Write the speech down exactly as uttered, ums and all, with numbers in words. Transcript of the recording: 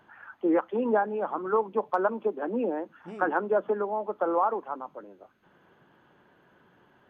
तो यकीन जानिए हम लोग जो कलम के धनी हैं, कल हम जैसे लोगों को तलवार उठाना पड़ेगा।